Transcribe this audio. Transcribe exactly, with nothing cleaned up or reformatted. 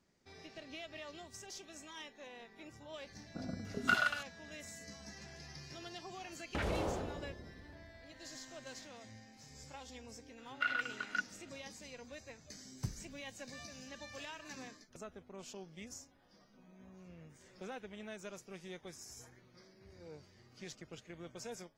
Пітер Гебріел, ну все, що ви знаєте, Пінк Флойд, це колись, ну ми не говоримо за Кіт Крімсон, але мені дуже шкода, що справжньої музики немає в Україні. Всі бояться її робити, всі бояться бути непопулярними. Казати про шоу-біз, ви знаєте, мені навіть зараз трохи якось кішки пошкрібли по серцю.